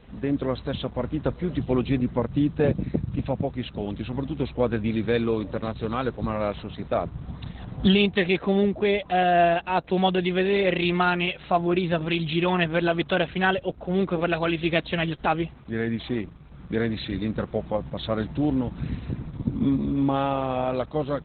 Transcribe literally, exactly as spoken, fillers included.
dentro la stessa partita più tipologie di partite ti fa pochi sconti, soprattutto squadre di livello internazionale come la Società. L'Inter che comunque eh, a tuo modo di vedere rimane favorita per il girone, per la vittoria finale o comunque per la qualificazione agli ottavi? Direi di sì, direi di sì, l'Inter può passare il turno, ma la cosa